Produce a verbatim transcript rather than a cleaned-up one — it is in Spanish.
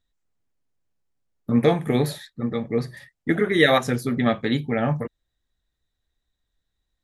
Con Tom Cruise, con Tom Cruise. Yo creo que ya va a ser su última película, ¿no? Porque